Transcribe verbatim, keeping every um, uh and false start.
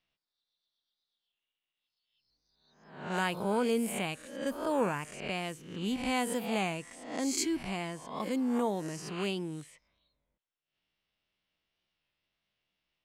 Like all insects, the thorax bears three pairs of legs and two pairs of enormous wings.